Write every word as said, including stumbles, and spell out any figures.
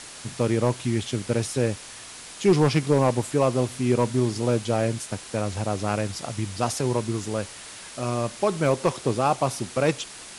ktorý roky ešte v drese či už Washington alebo Philadelphia robil zle Giants, tak teraz hrá za Rams, aby im zase urobil zle. Uh, poďme od tohto zápasu preč.